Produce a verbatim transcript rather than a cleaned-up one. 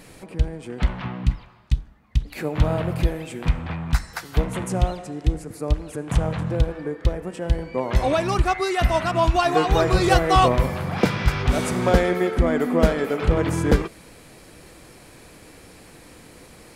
ไม่เคยหยุดเข้ามาไม่เคยหยุดบนเส้นทางที่ดูสับสนเส้นทางที่เดินลึกไปเพราะใจบอกเอาไว้รุ่นครับมืออย่าตกครับผมไว้ว่ามืออย่าตกแล้วทำไมไม่ใครต่อใครต้องคอยที่ซึ้ง